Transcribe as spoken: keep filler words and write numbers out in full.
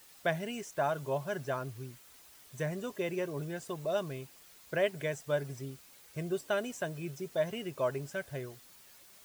पहिरीं स्टार गौहर जान हुई, जंहिं जो कैरियर उणिवीह सौ ॿ में फ्रेड गैसबर्ग जी हिंदुस्तानी संगीत जी पहिरीं रिकॉर्डिंग सां ठहियो।